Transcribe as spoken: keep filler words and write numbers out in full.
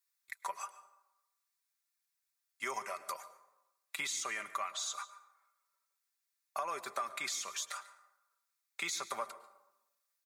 Mikkola. Johdanto. Kissojen kanssa. Aloitetaan kissoista. Kissat ovat